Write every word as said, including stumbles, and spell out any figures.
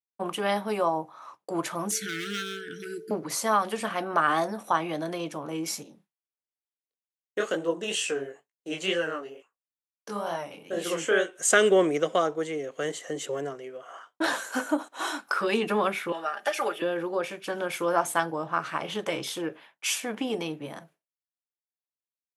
我们这边会有古城墙啊，然后有古巷，就是还蛮还原的那一种类型。有很多历史遗迹在那里。对，那如果是三国迷的话，估计也会很喜欢那里吧。可以这么说吧，但是我觉得，如果是真的说到三国的话，还是得是赤壁那边。